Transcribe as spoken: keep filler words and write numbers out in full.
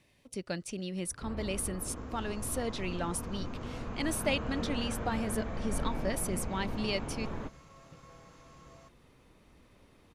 to continue his convalescence following surgery last week. In a statement released by his, his office, his wife Leah Tooth